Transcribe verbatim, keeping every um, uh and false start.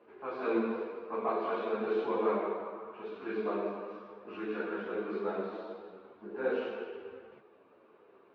Czasem popatrzeć na te słowa przez pryzmat życia każdego z nas. My też